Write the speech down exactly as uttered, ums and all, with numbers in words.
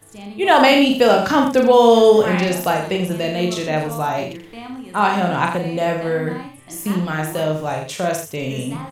you know, made me feel uncomfortable and just like things of that nature that was like, oh hell no, I could never see myself like trusting